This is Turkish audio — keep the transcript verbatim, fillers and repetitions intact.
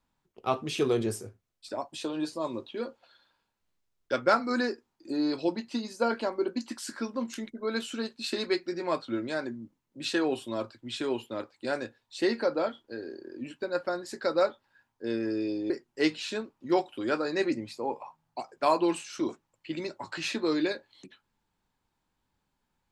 altmış yıl öncesi. İşte altmış yıl öncesini anlatıyor. Ya ben böyle e, Hobbit'i izlerken böyle bir tık sıkıldım. Çünkü böyle sürekli şeyi beklediğimi hatırlıyorum. Yani bir şey olsun artık, bir şey olsun artık. Yani şey kadar, e, Yüzüklerin Efendisi kadar e, action yoktu. Ya da ne bileyim işte o, daha doğrusu şu, filmin akışı böyle